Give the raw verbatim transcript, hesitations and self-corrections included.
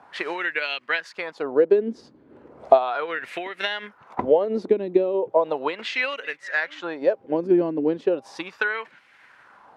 She ordered uh, breast cancer ribbons. Uh, I ordered four of them. One's gonna go on the windshield, and it's actually, yep, one's gonna go on the windshield. It's see-through.